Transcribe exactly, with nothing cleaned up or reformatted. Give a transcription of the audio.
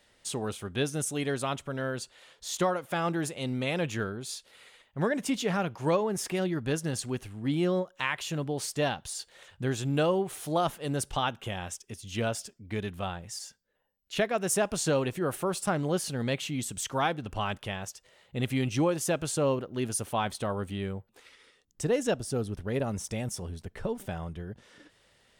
source for business leaders, entrepreneurs, startup founders, and managers. And we're going to teach you how to grow and scale your business with real actionable steps. There's no fluff in this podcast. It's just good advice. Check out this episode. If you're a first-time listener, make sure you subscribe to the podcast. And if you enjoy this episode, leave us a five-star review. Today's episode is with Radon Stancil, who's the co-founder